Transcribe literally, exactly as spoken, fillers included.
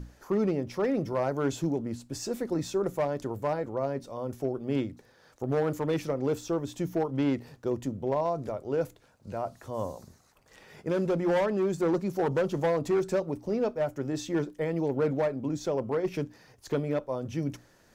recruiting and training drivers who will be specifically certified to provide rides on Fort Meade. For more information on Lyft service to Fort Meade, go to blog dot lyft dot com. In M W R news, they're looking for a bunch of volunteers to help with cleanup after this year's annual Red, White, and Blue celebration. It's coming up on June twentieth.